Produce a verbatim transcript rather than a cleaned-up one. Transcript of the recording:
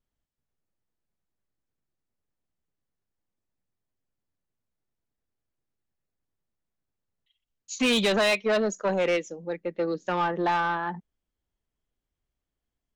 Sí, yo sabía que ibas a escoger eso, porque te gusta más la...